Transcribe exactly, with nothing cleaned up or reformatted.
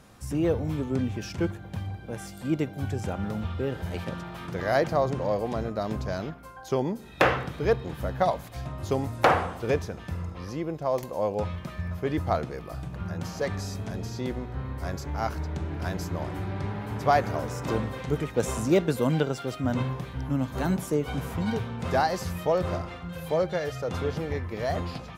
Sehr ungewöhnliches Stück, was jede gute Sammlung bereichert. dreitausend Euro, meine Damen und Herren, zum dritten verkauft. Zum dritten siebentausend Euro für die Pallweber. eins sechs, eins sieben, eins acht, eins neun. zweitausend. So, wirklich was sehr Besonderes, was man nur noch ganz selten findet. Da ist Volker. Volker ist dazwischen gegrätscht.